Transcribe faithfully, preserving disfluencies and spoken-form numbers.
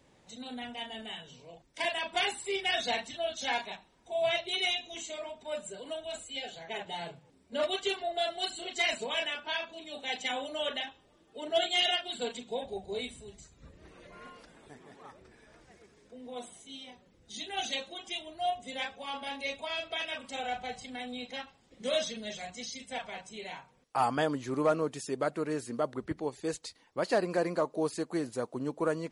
ndinonangana nazvo. Kana pasina zvatinotsvaka, kowadirei kushoropodza, unongosiya zvakadaro. Nokuti mumwe musi uchazowana pakunyuka chaunoda, unonyara kuzoti gogogoi futi. Kungosiya. Zvino zvekuti unobvira kuamba ngekuambana kutaura pachimanyika, ndo zvimwe zvatisvitsa patira. Amai mujuru vanoti sebato reZimbabwe People First vacharinga-ringa kose kuedza kunyukura nyika